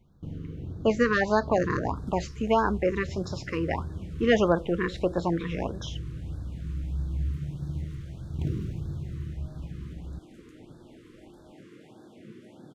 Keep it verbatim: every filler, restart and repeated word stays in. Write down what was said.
És de base quadrada, bastida amb pedra sense escairar i les obertures fetes amb rajols.